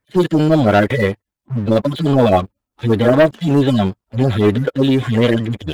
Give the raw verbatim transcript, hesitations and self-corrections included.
श्रीचंद मराठे खुर्दापासून नवाब हैदराबादचे निजाम आणि हैदर अली हाणे राज्य केले.